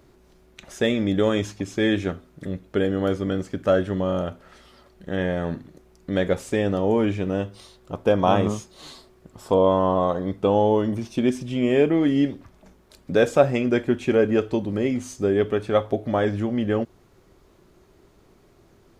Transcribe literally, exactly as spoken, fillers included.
cem milhões que seja, um prêmio mais ou menos que está de uma é, Mega Sena hoje, né? Até mais. Uhum. Só, então eu investiria esse dinheiro e dessa renda que eu tiraria todo mês, daria para tirar pouco mais de um milhão